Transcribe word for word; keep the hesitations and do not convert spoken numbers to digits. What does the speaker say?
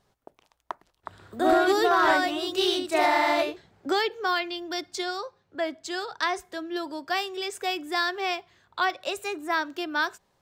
Good morning teacher. Good morning बच्चों। बच्चों आज तुम लोगों का इंग्लिश का एग्जाम है और इस एग्जाम के मार्क्स